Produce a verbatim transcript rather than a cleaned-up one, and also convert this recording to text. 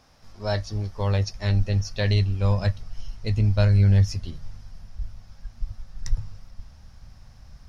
Vassar College and then studied law at Edinburgh University.